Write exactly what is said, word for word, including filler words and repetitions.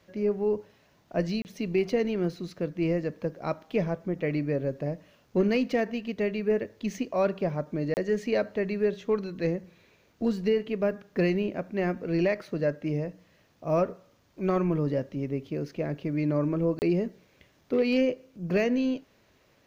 है वो अजीब सी बेचैनी महसूस करती है जब तक आपके हाथ में टेडी बेयर रहता है। वो नहीं चाहती कि टेडी बेयर किसी और के हाथ में जाए। जैसे ही आप टेडी बेयर छोड़ देते हैं उस देर के बाद ग्रैनी अपने आप रिलैक्स हो जाती है और नॉर्मल हो जाती है। देखिए उसकी आंखें भी नॉर्मल हो गई है। तो ये ग्रैनी